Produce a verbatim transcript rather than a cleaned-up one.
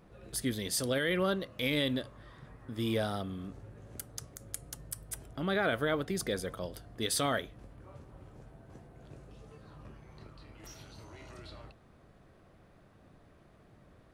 excuse me, Solarian one, and the, um, oh my god, I forgot what these guys are called. The Asari.